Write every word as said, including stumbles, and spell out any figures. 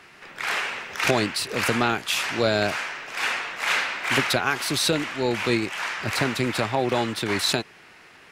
point of the match where Viktor Axelsen will be attempting to hold on to his center.